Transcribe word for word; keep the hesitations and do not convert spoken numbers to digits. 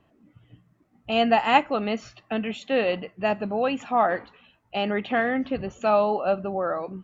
And the alchemist understood that the boy's heart and returned to the soul of the world.